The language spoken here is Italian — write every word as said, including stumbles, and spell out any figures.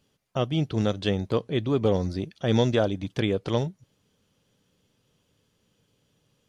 Ha vinto un argento e due bronzi ai mondiali di triathlon